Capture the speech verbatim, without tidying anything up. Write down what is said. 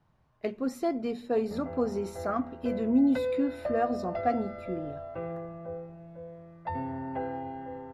Elle possède des feuilles opposées simples et de minuscules fleurs en panicules.